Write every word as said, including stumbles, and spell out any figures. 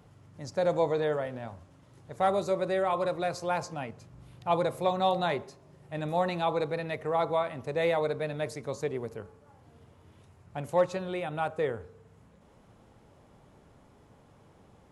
instead of over there right now. If I was over there, I would have left last night. I would have flown all night. In the morning, I would have been in Nicaragua, and today I would have been in Mexico City with her. Unfortunately, I'm not there.